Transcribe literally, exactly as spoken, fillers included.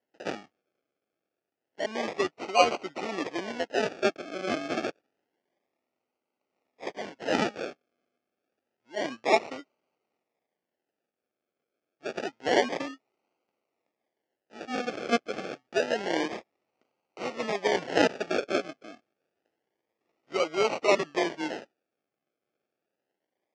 I moved like twice to do it. When you look at it, Warren Buffett, Richard Branson, billionaires giving away basically everything. You just started business